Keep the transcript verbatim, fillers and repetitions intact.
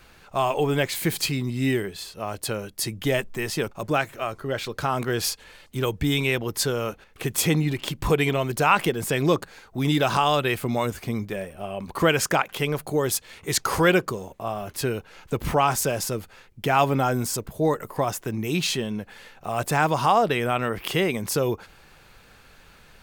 uh, over the next fifteen years uh, to to get this, you know, a black uh, congressional Congress, you know, being able to continue to keep putting it on the docket and saying, look, we need a holiday for Martin Luther King Day. Um, Coretta Scott King, of course, is critical uh, to the process of galvanizing support across the nation uh, to have a holiday in honor of King. And so